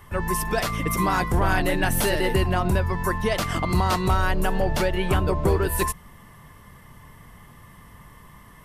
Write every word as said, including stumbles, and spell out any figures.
Respect, it's my grind and I said it and I'll never forget. On my mind, I'm already on the road to success.